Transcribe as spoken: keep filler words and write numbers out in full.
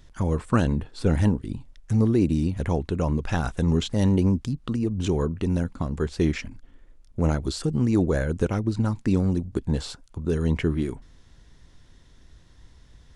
Our friend, Sir Henry, and the lady had halted on the path and were standing deeply absorbed in their conversation, when I was suddenly aware that I was not the only witness of their interview.